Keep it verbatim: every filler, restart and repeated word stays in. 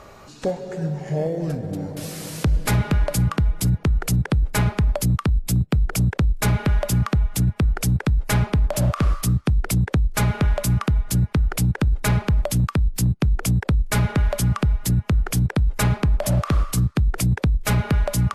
Fucking Hollywood.